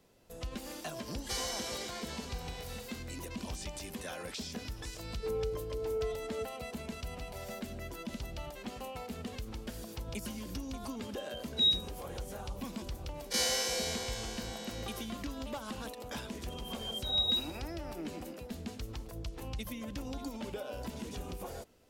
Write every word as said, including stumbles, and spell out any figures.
and move on in the positive direction. If you do good, you do it for yourself. If you do bad, you do it for yourself. Mm. If you do good, you do it for yourself.